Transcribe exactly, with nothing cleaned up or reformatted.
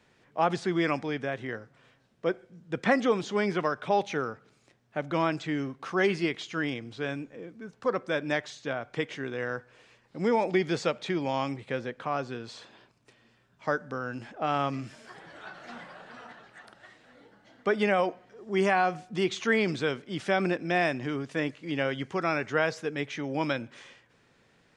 Obviously, we don't believe that here. But the pendulum swings of our culture have gone to crazy extremes. And let's put up that next uh, picture there. And we won't leave this up too long because it causes heartburn. Um, but, you know, we have the extremes of effeminate men who think, you know, you put on a dress that makes you a woman.